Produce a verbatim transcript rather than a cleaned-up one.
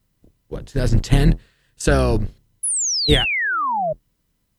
what, two thousand ten. So, yeah.